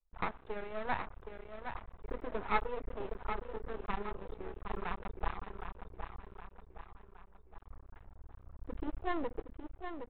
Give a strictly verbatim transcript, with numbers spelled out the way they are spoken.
Exterior, exterior, this is an obvious case of superfinal issues and lack of balance. The piece one, the piece one, the